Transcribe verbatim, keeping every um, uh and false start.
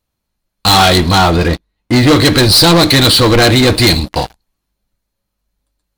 Ay, madre, y yo que pensaba que nos sobraría tiempo.